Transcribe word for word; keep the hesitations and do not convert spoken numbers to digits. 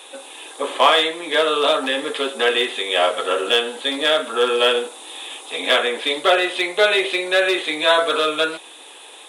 Fine girl, her name it was Nelly, sing Aberlin, sing Aberlin. Sing herring, sing belly, sing belly, sing Nelly, sing Aberlin.